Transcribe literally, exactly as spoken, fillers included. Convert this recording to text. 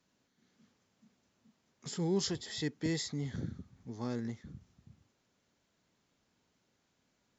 слушать все песни вали